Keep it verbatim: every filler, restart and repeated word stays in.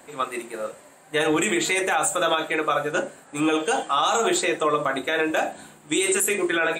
വന്നിരിക്കുന്നത്. ഞാൻ ഒരു വിഷയത്തെ ആസ്പദമാക്കിയാണ് പറഞ്ഞത്. നിങ്ങൾക്ക് ആറ് വിഷയത്തോളം പഠിക്കാനുണ്ട്. വി എച്ച് എസ് സി കുട്ടികളാണെങ്കിൽ